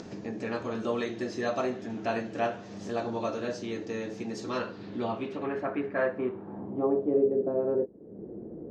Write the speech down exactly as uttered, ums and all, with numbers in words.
entrena con el doble de intensidad para intentar entrar en la convocatoria el siguiente fin de semana. ¿Los has visto con esa pizca de decir, yo me quiero intentar ganar